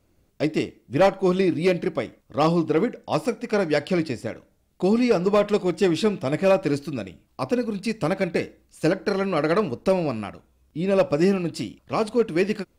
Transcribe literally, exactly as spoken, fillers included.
అయితే విరాట్ కోహ్లీ రీ ఎంట్రీపై రాహుల్ ద్రవిడ్ ఆసక్తికర వ్యాఖ్యలు చేశాడు. కోహ్లీ అందుబాటులోకి వచ్చే విషయం తనకెలా తెలుస్తుందని, అతని గురించి తనకంటే సెలెక్టర్లను అడగడం ఉత్తమం అన్నాడు. ఈ నెల పదిహేను నుంచి రాజ్కోట్ వేదిక